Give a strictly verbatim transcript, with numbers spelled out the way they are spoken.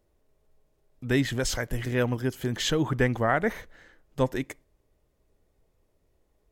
deze wedstrijd tegen Real Madrid vind ik zo gedenkwaardig dat ik